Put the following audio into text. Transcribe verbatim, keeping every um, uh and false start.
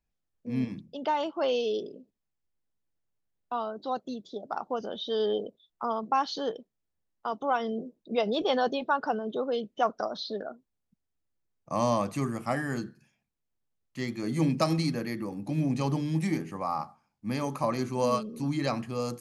嗯，嗯应该会呃坐地铁吧，或者是呃巴士，呃不然远一点的地方可能就会叫德士了。哦，就是还是这个用当地的这种公共交通工具是吧？没有考虑说嗯，租一辆车